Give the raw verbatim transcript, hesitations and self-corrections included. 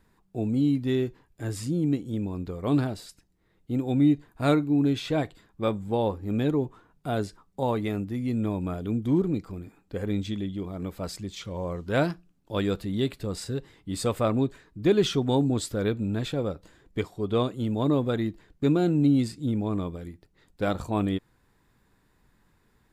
امید عظیم ایمانداران هست. این امید هر گونه شک و واهمه رو از آینده نامعلوم دور میکنه. در انجیل یوحنا فصل چهارده آیات یک تا سه عیسی فرمود دل شما مضطرب نشود، به خدا ایمان آورید، به من نیز ایمان آورید. در خانه